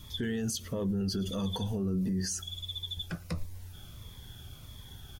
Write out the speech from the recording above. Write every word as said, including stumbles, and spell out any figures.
Experienced problems with alcohol abuse.